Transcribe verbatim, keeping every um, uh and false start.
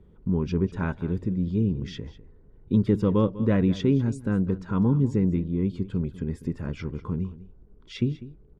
موجب تغییرات دیگه‌ای میشه. این کتابا دریچه‌ای هستن به تمام زندگیایی که تو میتونستی تجربه کنی. چی؟